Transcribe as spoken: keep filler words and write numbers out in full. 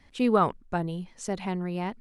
"She won't, Bunny," said Henriette.